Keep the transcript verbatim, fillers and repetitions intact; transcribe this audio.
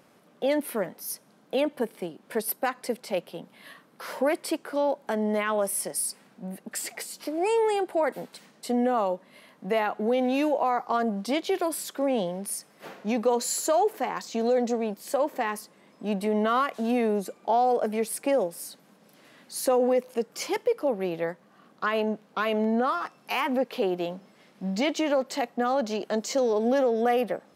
inference, empathy, perspective taking, critical analysis. It's extremely important to know that when you are on digital screens, you go so fast, you learn to read so fast, you do not use all of your skills. So with the typical reader, I'm, I'm not advocating digital technology until a little later.